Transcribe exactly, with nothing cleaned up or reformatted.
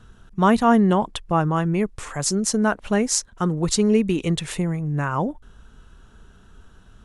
Might I not, by my mere presence in that place, unwittingly be interfering now?